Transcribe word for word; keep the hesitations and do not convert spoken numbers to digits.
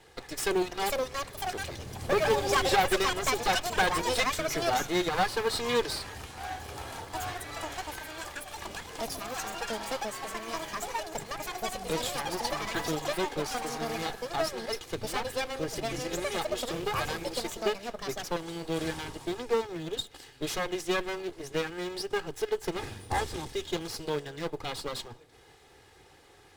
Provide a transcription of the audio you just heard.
Taktiksel oyunlar çok iyi. Bakalım mücadeleye nasıl taktikler dönecek çünkü Verdi'ye yavaş yavaş iniyoruz. üç çarpı dördüncü klasik dizilimi aslında ilk kitabında klasik dizilimini yapmış durumda herhangi bir şekilde rakip formuna doğru yöneldiklerini görmüyoruz. Ve şu anda izleyenlerimize de hatırlatalım. altı nokta iki yanısında oynanıyor bu karşılaşma.